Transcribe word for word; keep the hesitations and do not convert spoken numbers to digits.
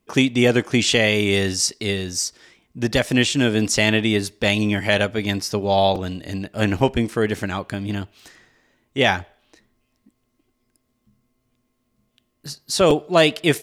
the other cliche is is the definition of insanity is banging your head up against the wall and, and, and hoping for a different outcome, you know? Yeah. So like if,